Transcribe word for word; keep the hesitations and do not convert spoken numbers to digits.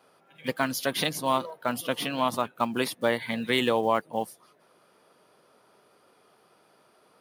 The construction was, construction was accomplished by Henry Lovat of